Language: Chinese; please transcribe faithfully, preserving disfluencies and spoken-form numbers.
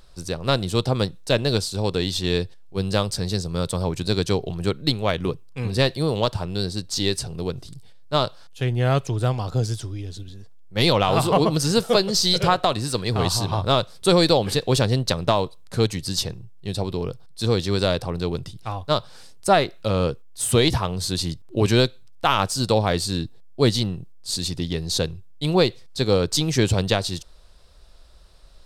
是这样。那你说他们在那个时候的一些文章呈现什么样的状态？我觉得这个就我们就另外论。嗯、我们现在因为我们要谈论的是阶层的问题，那所以你要主张马克思主义的是不是？没有啦，我说我们只是分析它到底是怎么一回事嘛。那最后一段我们先，我想先讲到科举之前，因为差不多了，之后有机会再来讨论这个问题。好，那在呃隋唐时期，我觉得大致都还是魏晋时期的延伸，因为这个经学传家其实